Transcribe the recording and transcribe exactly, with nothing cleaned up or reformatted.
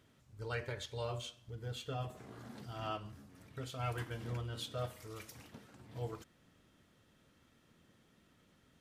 the latex gloves with this stuff. Um, Chris and I, we've been doing this stuff for over